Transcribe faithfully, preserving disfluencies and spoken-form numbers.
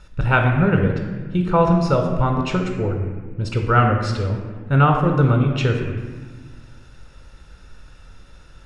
But having heard of it, he called himself upon the church warden, Mister Brownrigg still, and offered the money cheerfully.